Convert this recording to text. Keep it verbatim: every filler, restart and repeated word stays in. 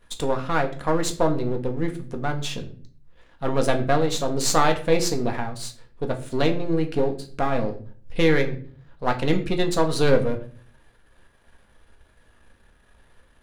to a height corresponding with the roof of the mansion, and was embellished on the side facing the house with a flamingly gilt dial, peering, like an impudent observer,